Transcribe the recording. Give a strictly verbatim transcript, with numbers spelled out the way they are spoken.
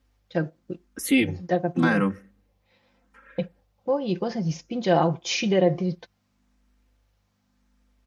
Cioè, Sì, da capire. vero. E poi cosa ti spinge a uccidere addirittura?